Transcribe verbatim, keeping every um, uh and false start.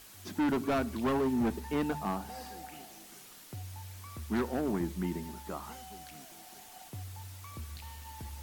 Spirit of God dwelling within us, we're always meeting with God.